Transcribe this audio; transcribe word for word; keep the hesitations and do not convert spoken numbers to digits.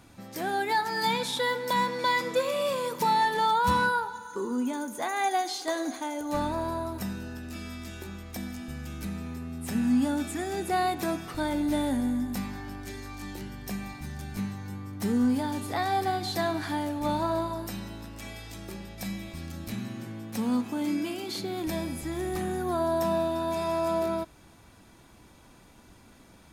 就让泪水慢慢地滑落，不要再来伤害我，自由自在多快乐，不要再来伤害我，我会迷失了自我。